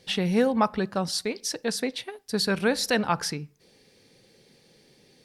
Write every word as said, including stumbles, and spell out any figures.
Als je heel makkelijk kan switchen tussen rust en actie.